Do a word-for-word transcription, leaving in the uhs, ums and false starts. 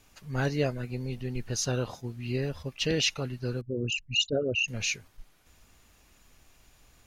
مریم اگه میدونی پسر خوبیه، خب چه اشکالی داره باهاش بیشتر آشنا شو.